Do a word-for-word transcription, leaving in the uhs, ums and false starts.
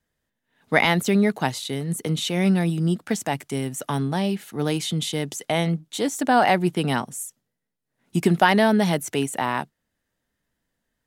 We're answering your questions and sharing our unique perspectives on life, relationships, and just about everything else. You can find it on the Headspace app,